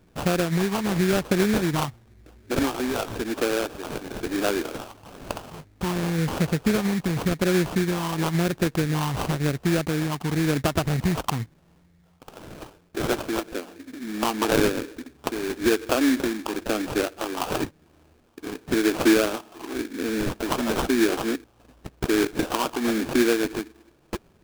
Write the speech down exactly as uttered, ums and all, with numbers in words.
Pero muy buenos días, feliz Navidad. Buenos días, feliz Navidad. Pues efectivamente se ha predecido la muerte que nos advertía podía ocurrir el Papa Francisco. Efectivamente, un hombre de, de tanta importancia a la fe. Yo decía, eh, personas suyas, ¿eh? que estaba convencida de que